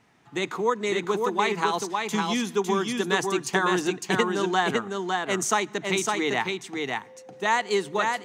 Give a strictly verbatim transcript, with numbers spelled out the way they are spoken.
They coordinated, they coordinated with the White House, the White House to use the words use domestic, the words terrorism, domestic terrorism in the letter, in the letter and cite the Patriot, Act. The Patriot Act. That is what. That